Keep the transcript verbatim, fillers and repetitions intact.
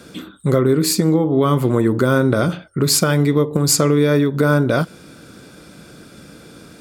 nga lwe lusinga obuwanvu mu Uganda lusangibwa ku nsalo ya Uganda